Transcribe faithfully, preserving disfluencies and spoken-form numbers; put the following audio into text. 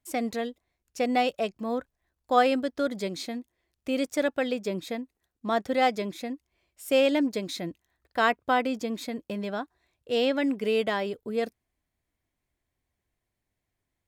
central, Chennai Egmore, Coimbatore junction, Tiruchirappalli junction, മധുര junction, Salem junction, Katpadi junction എന്നിവ A one grade ആയി ഉയർ